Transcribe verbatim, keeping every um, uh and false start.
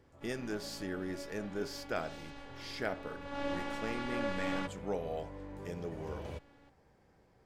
In this series, in this study, Shepherd, reclaiming man's role in the world.